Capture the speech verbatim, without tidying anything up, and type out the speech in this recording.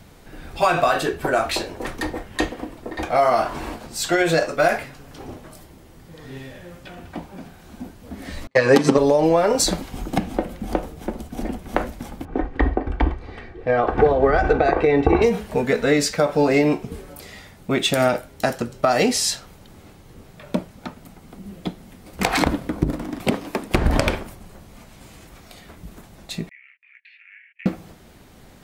High budget production. Alright, screws out the back. Okay, these are the long ones. Now, while we're at the back end here, we'll get these couple in, which are at the base.